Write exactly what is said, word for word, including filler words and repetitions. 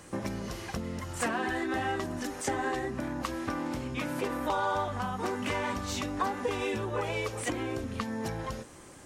Time after time, if you fall, I will get you. I'll be waiting.